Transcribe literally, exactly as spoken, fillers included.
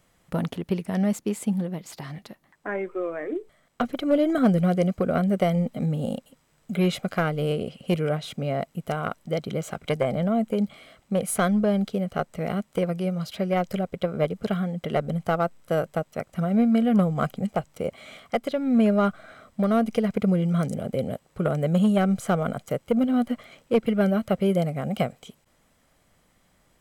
බොන් කියලා පිළිගන්නවා S B S Sinhala වැඩසටහනට. අයිබෝවන්. අපිට මුලින්ම හඳුනා දෙන්න පුළුවන්ද දැන් මේ ග්‍රීෂ්ම කාලයේ හිරු රශ්මිය ඉතා දැඩි ලෙස අපිට දැනෙනවා. ඉතින් මේ සන්බර්න් කියන තත්ත්වයත් ඒ වගේම ඕස්ට්‍රේලියාව තුළ අපිට වැඩිපුර අහන්නට ලැබෙන තවත් තත්ත්වයක් තමයි මේ මෙලනෝමා කියන තත්ත්වය. ඇත්තටම මේවා මොනවද කියලා අපිට මුලින්ම හඳුනා දෙන්න පුළුවන්ද? මෙහි යම් සමානත්වයක් තිබෙනවද? ඒ පිළිබඳව අපි දැනගන්න කැමතියි.